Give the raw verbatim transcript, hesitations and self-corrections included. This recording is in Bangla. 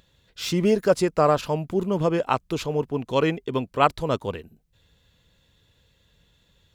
শিবের কাছে তাঁরা সম্পূর্ণভাবে আত্মসমর্পণ করেন এবং প্রার্থনা করেন।